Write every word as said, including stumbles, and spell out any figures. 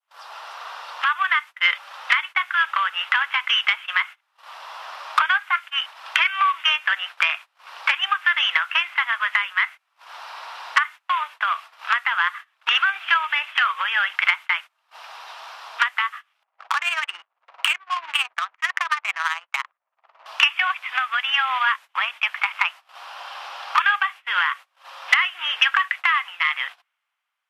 まもなく成田空港に到着いたします。この先、検問ゲートにて手荷物類の検査がございます。パスポートまたは身分証明書をご用意ください。また、これより検問ゲート通過までの間、化粧室のご利用はご遠慮ください。このバスは第二旅客ターミナル